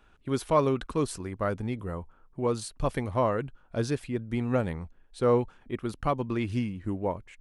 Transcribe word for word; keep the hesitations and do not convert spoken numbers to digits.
He was followed closely by the Negro, who was puffing hard, as if he had been running, so it was probably he who watched.